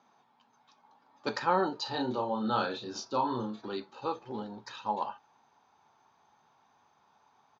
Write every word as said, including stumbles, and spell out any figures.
The current ten dollar note is dominantly purple in color.